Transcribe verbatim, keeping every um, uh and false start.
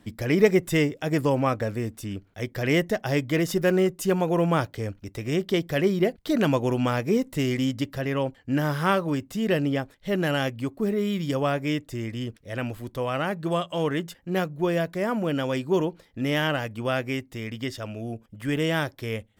ikarĩire gĩtĩ agĩthoma ngathĩti. Aikarĩte ahĩngĩrĩcithanĩtie magũrũ make. Gĩtĩ gĩkĩ aikarĩire kĩna magũrũ ma gĩtĩri njikarĩro na hagwĩtirania hena rangi ũkuhĩrĩirie wa gĩtĩri. Ena mũbuto wa rangi wa orange na nguo yake ya mwena wa igũrũ nĩ ya rangi wa gĩtĩri gĩcamu. Njuĩrĩ yake